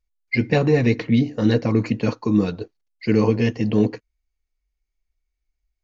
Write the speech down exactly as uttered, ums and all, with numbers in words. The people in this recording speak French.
Je perdais avec lui un interlocuteur commode, je le regrettais donc.